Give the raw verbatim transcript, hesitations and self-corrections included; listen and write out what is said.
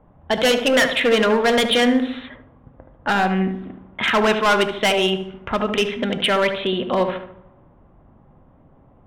I don't think that's true in all religions. Um, however, I would say probably for the majority of